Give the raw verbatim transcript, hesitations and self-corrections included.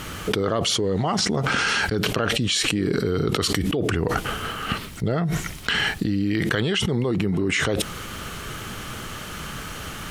Это рапсовое масло, это практически, так сказать, топливо. Да? И, конечно, многим бы очень хотелось